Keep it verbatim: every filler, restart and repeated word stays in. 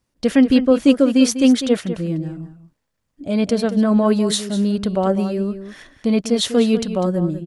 Different people think of these things differently, you know. And it is of no more use for me to bother you than it is for you to bother me.